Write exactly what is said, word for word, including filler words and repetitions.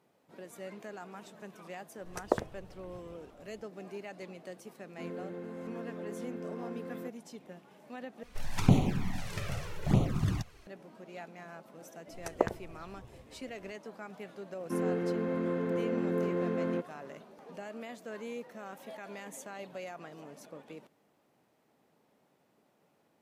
Prezentă la Marșul pentru Viață, Marșul pentru redobândirea demnității femeilor. Mă reprezint o mămică fericită. Mă reprezint... Bucuria mea a fost aceea de a fi mamă și regretul că am pierdut două sarcini din motive medicale. Dar mi-aș dori ca fiica mea să aibă ea mai mulți copii.